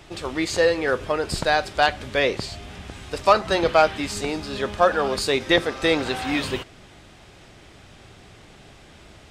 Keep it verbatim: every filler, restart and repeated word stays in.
to resetting your opponent's stats back to base. The fun thing about these scenes is your partner will say different things if you use the